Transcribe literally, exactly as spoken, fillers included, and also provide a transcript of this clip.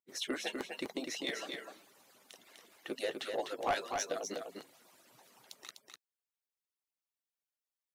extrusion techniques here, here to get all the pylons down.